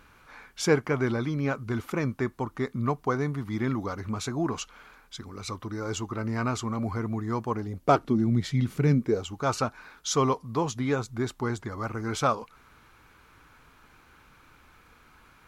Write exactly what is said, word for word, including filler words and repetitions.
cerca de la línea del frente porque no pueden vivir en lugares más seguros. Según las autoridades ucranianas, una mujer murió por el impacto de un misil frente a su casa solo dos días después de haber regresado.